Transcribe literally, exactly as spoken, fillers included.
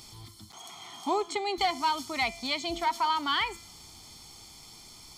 Último intervalo por aqui, a gente vai falar mais